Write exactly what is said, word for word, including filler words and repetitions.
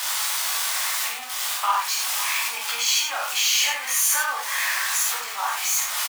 Він бачить, яке щиро і щирі сили сподіваюся.